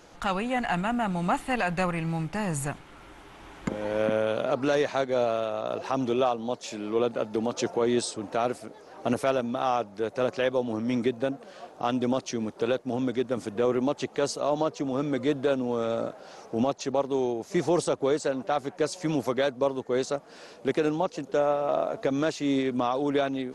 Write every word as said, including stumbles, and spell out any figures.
قويا أمام ممثل الدوري الممتاز. قبل أي حاجة الحمد لله على الماتش، الولاد قدوا ماتش كويس، وأنت عارف أنا فعلا مقعد ثلاث لعيبة مهمين جدا. عندي ماتش يوم الثلاث مهم جدا في الدوري، ماتش الكاس اه ماتش مهم جدا، و... وماتش برضو في فرصة كويسة. أنت عارف الكاس فيه مفاجآت برضو كويسة، لكن الماتش أنت كان ماشي معقول يعني.